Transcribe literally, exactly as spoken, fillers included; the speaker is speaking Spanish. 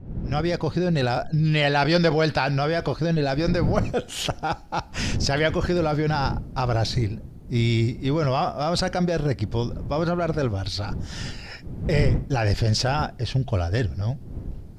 No había cogido ni, la, ni el avión de vuelta, no había cogido ni el avión de vuelta. Se había cogido el avión a, a Brasil. Y, y bueno, va, vamos a cambiar de equipo, vamos a hablar del Barça. Eh, la defensa es un coladero, ¿no?